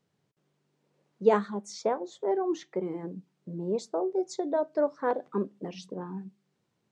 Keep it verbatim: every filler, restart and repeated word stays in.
Hja hat sels werom skreaun, meastal lit se dat troch har amtners dwaan.